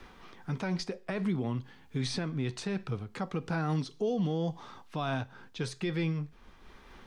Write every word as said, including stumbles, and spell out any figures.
And thanks to everyone who sent me a tip of a couple of pounds or more via Just Giving,